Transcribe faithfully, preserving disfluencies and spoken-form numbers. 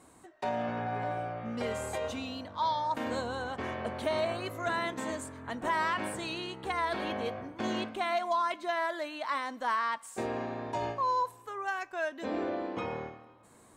Miss Jean Arthur, Kay Francis, and Patsy Kelly didn't need K Y jelly, and that's off the record.